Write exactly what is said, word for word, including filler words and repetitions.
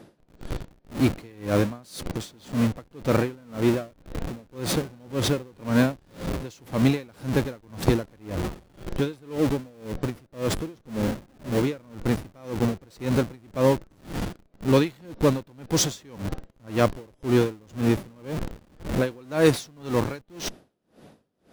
y que además pues es un impacto terrible en la vida, como puede ser, como puede ser de otra manera, de su familia y la gente que la conocía y la quería. Yo desde luego como Principado de Asturias, como gobierno del Principado, como presidente del Principado, lo dije cuando tomé posesión, allá por julio del dos mil diecinueve, la igualdad es uno de los retos